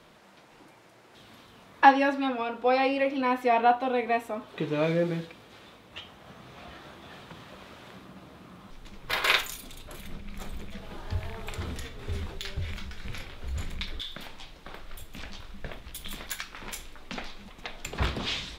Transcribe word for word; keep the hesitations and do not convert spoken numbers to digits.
Adiós, mi amor. Voy a ir al gimnasio. Al rato regreso. Que te vaya bien.